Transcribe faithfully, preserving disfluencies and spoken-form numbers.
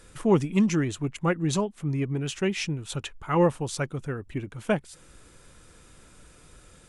for the injuries which might result from the administration of such powerful psychotherapeutic effects.